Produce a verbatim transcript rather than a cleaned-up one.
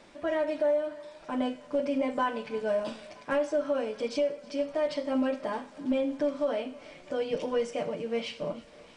परावी गयो અને કૂદીને બહાર નીકળી ગયો. આ શું હોય જે જીવતા છતાં મરતા મહેનતુ હોય તો you always get what you wish for.